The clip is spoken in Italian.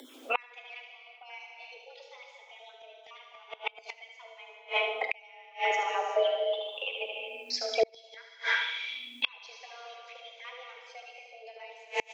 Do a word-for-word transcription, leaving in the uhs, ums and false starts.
mantenere comunque il punto sta nel sapere la verità e tendenzialmente perché esatto, sono vicina. Ci sono un'infinità di nozioni che tu dovrai